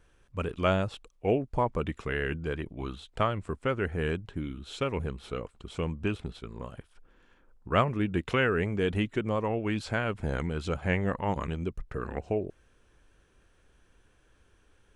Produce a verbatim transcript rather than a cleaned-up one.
But at last old Papa declared that it was time for Featherhead to settle himself to some business in life, roundly declaring that he could not always have him as a hanger-on in the paternal hole.